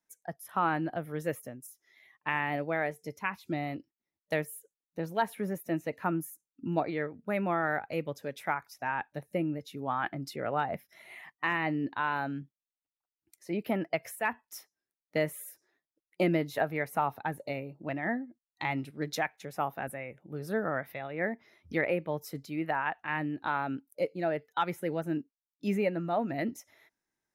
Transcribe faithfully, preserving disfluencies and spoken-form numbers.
a ton of resistance. And whereas detachment, there's there's less resistance. It comes more, you're way more able to attract that, the thing that you want into your life. And um, so you can accept this image of yourself as a winner and reject yourself as a loser or a failure. You're able to do that. And um, it, you know, it obviously wasn't easy in the moment,